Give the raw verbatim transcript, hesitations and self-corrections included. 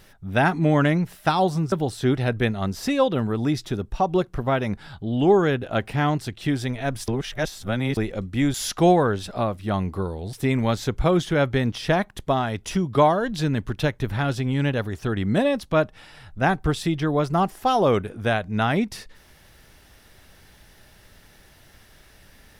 That morning, thousands of civil suit had been unsealed and released to the public, providing lurid accounts accusing Epstein of abuse scores of young girls. Epstein was supposed to have been checked by two guards in the protective housing unit every thirty minutes, but that procedure was not followed that night.